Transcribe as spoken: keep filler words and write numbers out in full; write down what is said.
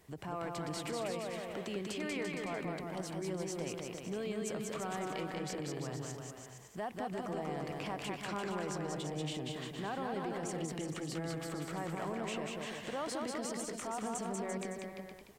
The power to destroy, but the Interior Department has real estate, millions of prime acres in the West. That public land captured Conway's imagination, not only because it has been preserved from private ownership, but also because it's the province of American...